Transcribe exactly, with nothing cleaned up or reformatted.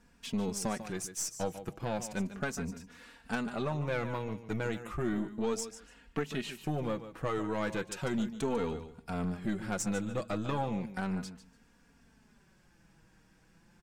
cyclists of the past and present, and along there among the merry crew was British former pro rider Tony Doyle, um, who has an, a long and